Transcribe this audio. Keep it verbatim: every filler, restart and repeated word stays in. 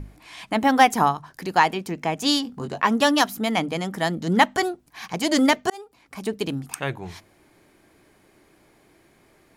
남편과 저 그리고 아들 둘까지 모두 안경이 없으면 안 되는 그런 눈 나쁜 아주 눈 나쁜 가족들입니다. 아이고.